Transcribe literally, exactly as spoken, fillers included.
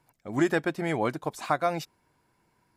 우리 대표팀이 월드컵 사 강